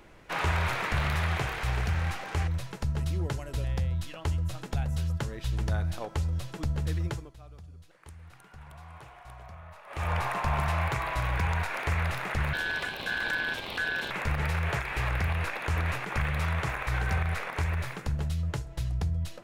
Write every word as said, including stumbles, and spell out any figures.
And you were one of the... Hey, you don't need sunglasses. That helped put everything from the powder to the plate.